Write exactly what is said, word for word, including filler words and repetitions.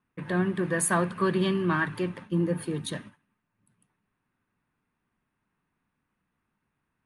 return to the South Korean market in the future.